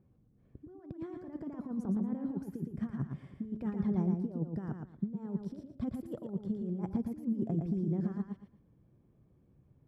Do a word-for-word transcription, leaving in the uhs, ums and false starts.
เมื่อวันที่ห้ากรกฎาคมสองพันห้าร้อยหกสิบค่ะมีการแถลงเกี่ยวกับแนวคิดแท็กซี่โอเคและแท็กซี่ วี ไอ พี นะคะ